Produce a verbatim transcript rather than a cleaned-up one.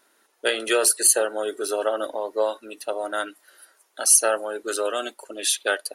و اینجاست که سرمایه‌گذاران آگاه می‌توانند از سرمایه‌گذاران کنشگر